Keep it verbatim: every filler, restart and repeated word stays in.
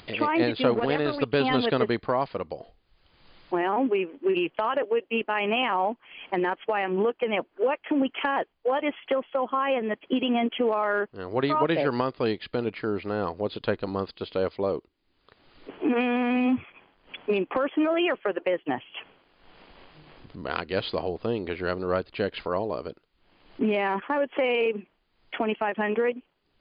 trying and to do whatever we can. And so when is the business going to be profitable? Well, we we thought it would be by now, and that's why I'm looking at what can we cut? What is still so high and that's eating into our yeah, what do you, What is your monthly expenditures now? What's it take a month to stay afloat? Mm, I mean, personally or for the business? I guess the whole thing, because you're having to write the checks for all of it. Yeah, I would say twenty-five hundred dollars.